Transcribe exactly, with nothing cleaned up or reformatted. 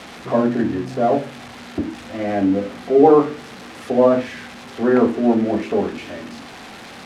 cartridge itself, and four flush, three or four more storage tanks.